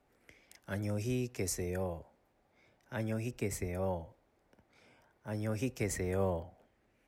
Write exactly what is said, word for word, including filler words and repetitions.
안녕히 계세요. 안녕히 계세요. 안녕히 계세요.